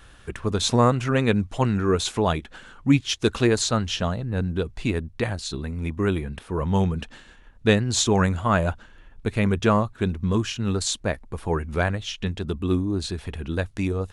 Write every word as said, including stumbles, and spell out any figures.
It, with a slanting and ponderous flight, reached the clear sunshine and appeared dazzlingly brilliant for a moment, then, soaring higher, became a dark and motionless speck before it vanished into the blue as if it had left the earth